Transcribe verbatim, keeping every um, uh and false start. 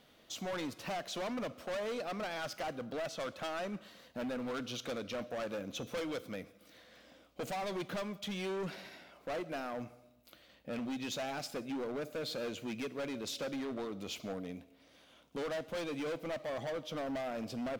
this morning's text. So I'm going to pray. I'm going to ask God to bless our time, and then we're just going to jump right in. So pray with me. Well, Father, we come to you right now, and we just ask that you are with us as we get ready to study your word this morning. Lord, I pray that you open up our hearts and our minds, and my